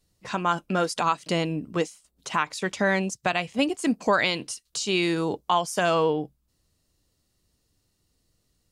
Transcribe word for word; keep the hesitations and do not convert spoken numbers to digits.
come up most often with tax returns, but I think it's important to also